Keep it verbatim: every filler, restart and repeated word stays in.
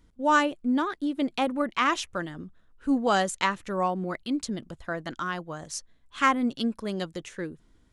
Why, not even Edward Ashburnham, who was, after all, more intimate with her than I was, had an inkling of the truth.